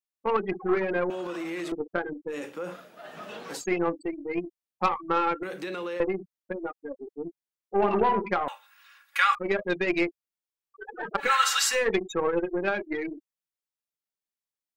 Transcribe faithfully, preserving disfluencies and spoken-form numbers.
Followed your career now over the years with a pen and paper, as seen on T V, Pat and Margaret, Dinner Ladies, I think that's everything. Oh, and one Carl, can't forget the biggie. I can honestly say, Victoria, that without you,